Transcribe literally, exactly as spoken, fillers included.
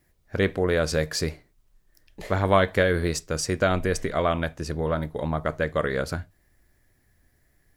ripuli ja seksi. Vähän vaikea yhdistää. Siitä on tietysti alan nettisivuilla niin kuin oma kategoriansa.